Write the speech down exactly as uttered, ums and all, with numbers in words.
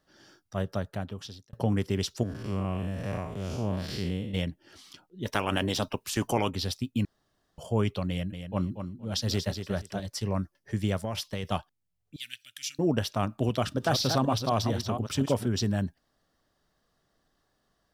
tai, tai kääntyykö se sitten kognitiivis niin, ja tällainen niin sanottu psykologisesti hoito niin, niin on, on myös esitetty, että, että sillä on hyviä vasteita. Ja nyt mä kysyn uudestaan, puhutaanko me tässä samasta asiasta kuin psykofyysinen